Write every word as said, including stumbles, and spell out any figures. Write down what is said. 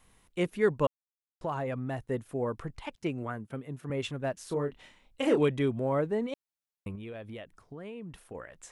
If your book apply a method for protecting one from information of that sort, it would do more than anything you have yet claimed for it.